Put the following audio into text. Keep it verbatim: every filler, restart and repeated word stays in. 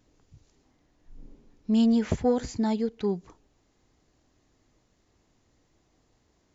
минифорс на ютуб